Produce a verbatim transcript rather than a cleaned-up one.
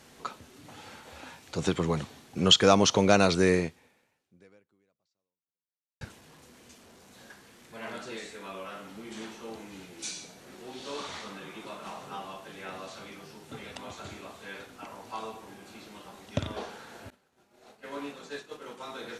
Entonces, pues bueno, nos quedamos con ganas de, de ver qué hubiera pasado. Buenas noches. Se valorar muy mucho un punto donde el equipo ha trabajado, ha peleado, ha sabido sufrir, no ha sabido hacer, arropado por muchísimos aficionados. Qué bonito es esto, pero cuando hay que